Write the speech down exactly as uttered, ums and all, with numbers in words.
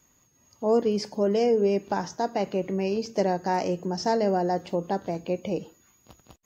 और इस खोले हुए पास्ता पैकेट में इस तरह का एक मसाले वाला छोटा पैकेट है।